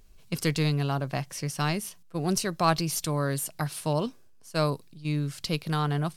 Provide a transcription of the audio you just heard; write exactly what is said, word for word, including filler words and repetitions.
if they're doing a lot of exercise. But once your body stores are full, so you've taken on enough